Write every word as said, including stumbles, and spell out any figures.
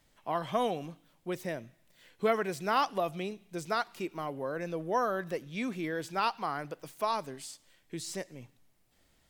our home with him. Whoever does not love me does not keep my word, and the word that you hear is not mine, but the Father's who sent me.